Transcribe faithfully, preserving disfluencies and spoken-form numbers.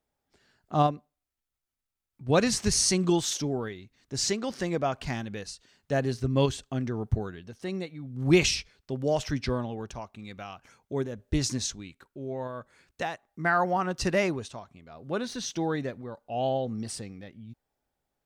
Um, what is the single story, the single thing about cannabis that is the most underreported? The thing that you wish the Wall Street Journal were talking about, or that Business Week, or that Marijuana Today was talking about? What is the story that we're all missing that you